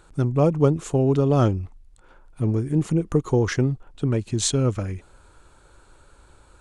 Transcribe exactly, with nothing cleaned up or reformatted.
Then Blood went forward alone, and with infinite precaution, to make his survey.